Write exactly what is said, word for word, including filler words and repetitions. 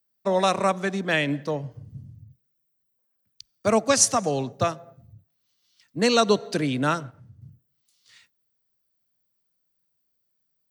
al ravvedimento. Però questa volta nella dottrina